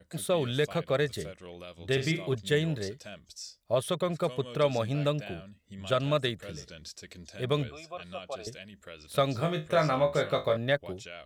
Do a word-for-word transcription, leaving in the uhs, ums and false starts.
ବଂଶ ଉଲ୍ଲେଖ କରେ ଯେ ଦେବୀ ଉଜ୍ଜୈନରେ ଅଶୋକଙ୍କ ପୁତ୍ର ମହିନ୍ଦଙ୍କୁ ଜନ୍ମ ଦେଇଥିଲେ ଏବଂ ଦୁଇ ବର୍ଷ ପରେ ସଂଘମିତ୍ରା ନାମକ ଏକ କନ୍ୟାକୁ